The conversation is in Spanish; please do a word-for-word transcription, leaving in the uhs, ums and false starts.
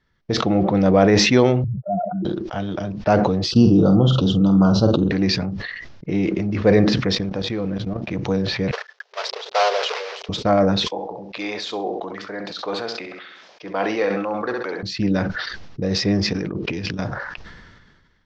Es como con la variación al, al- al taco en sí, digamos, que es una masa que utilizan eh, en diferentes presentaciones, ¿no? Que pueden ser más tostadas o menos tostadas, o con queso, o con diferentes cosas que, que varía el nombre, pero en sí la, la esencia de lo que es la,